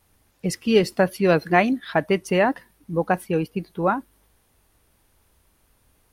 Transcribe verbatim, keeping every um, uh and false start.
Eski estazioaz gain, jatetxeak, bokazio institutua...